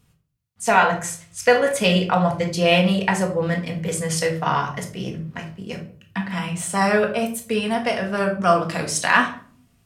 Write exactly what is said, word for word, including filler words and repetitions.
So Alex, spill the tea on what the journey as a woman in business so far has been like for you. Okay, so it's been a bit of a roller coaster.